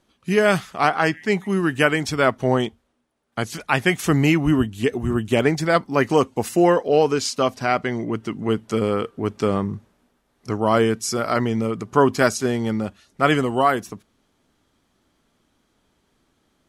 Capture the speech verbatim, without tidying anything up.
Yeah, I, I think we were getting to that point. I th- I think for me, we were get- we were getting to that. Like, look, before all this stuff happened with the with the with the, um, the riots. Uh, I mean, the the protesting and the not even the riots. The